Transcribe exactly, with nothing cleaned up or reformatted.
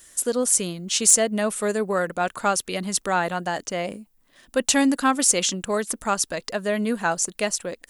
this little scene, she said no further word about Crosbie and his bride on that day, but turned the conversation towards the prospect of their new house at Guestwick,